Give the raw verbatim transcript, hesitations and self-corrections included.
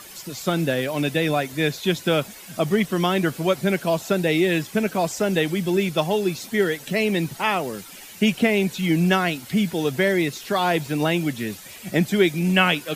Sunday on a day like this. Just a, a brief reminder for what Pentecost Sunday is. Pentecost Sunday, we believe the Holy Spirit came in power. He came to unite people of various tribes and languages and to ignite a